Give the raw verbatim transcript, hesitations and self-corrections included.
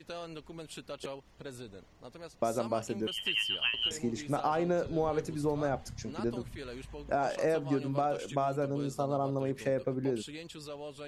Ten dokument przytaczał prezydent. Natomiast bazen bahsediyorum. Eski aynı muhabbeti biz onunla yaptık çünkü dedim. Ya, eğer diyordum bazen insanlar anlamayıp şey yapabiliyoruz.